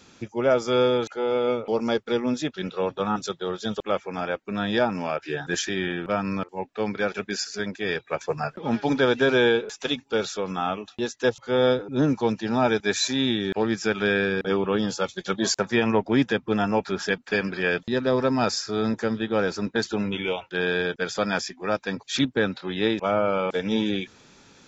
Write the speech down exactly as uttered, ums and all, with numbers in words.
Articulează că vor mai prelungi printr-o ordonanță de urgență plafonarea până în ianuarie, deși în octombrie ar trebui să se încheie plafonarea. Un punct de vedere strict personal este că în continuare, deși polițele Euroins ar fi trebuit să fie înlocuite până în opt septembrie, ele au rămas încă în vigoare. Sunt peste un milion de persoane asigurate și pentru ei va veni